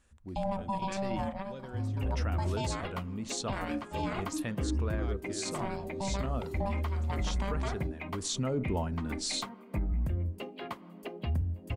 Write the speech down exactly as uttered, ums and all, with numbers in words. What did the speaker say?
with no fatigue. The travellers had only suffered from the intense glare of the sun and snow, which threatened them with snow blindness.